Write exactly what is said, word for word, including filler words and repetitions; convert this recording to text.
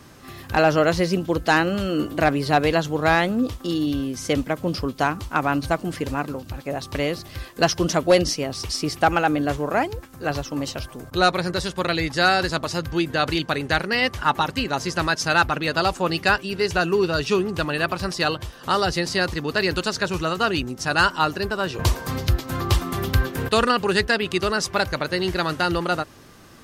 Aleshores és important revisar bé l'esborrany i sempre consultar abans de confirmar-lo, perquè després les conseqüències, si està malament l'esborrany, les assumeixes tu. La presentació es pot realitzar des del passat vuit d'abril per internet, a partir del sis de maig serà per via telefònica i des de l'u de juny de manera presencial a l'Agència Tributària. En tots els casos la data límit serà el trenta de juny. Torna el projecte Viquitones Prat, que pretén incrementar el nombre de